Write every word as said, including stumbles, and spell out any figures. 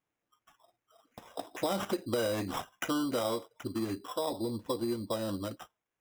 Plastic bags turned out to be a problem for the environment.